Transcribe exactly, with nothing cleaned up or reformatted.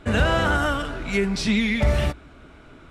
眼睛。